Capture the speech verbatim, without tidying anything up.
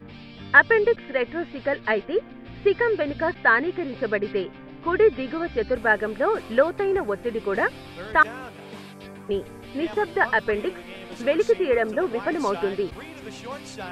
Appendix retrocaecal అయితే సికమ్ వెనుక స్థానీకరించబడితే కుడి దిగువ చతుర్భాగంలో లోతైన ఒత్తిడి కూడా నిశ్శబ్ద అపెండిక్స్ వెలికి తీయడంలో విఫలమవుతుంది.